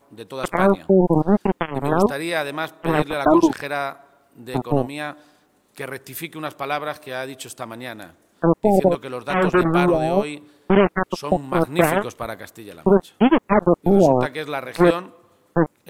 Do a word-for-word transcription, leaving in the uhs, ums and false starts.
de toda España. Y me gustaría además pedirle a la consejera de Economía que rectifique unas palabras que ha dicho esta mañana, diciendo que los datos de paro de hoy son magníficos para Castilla-La Mancha. Y resulta que es la región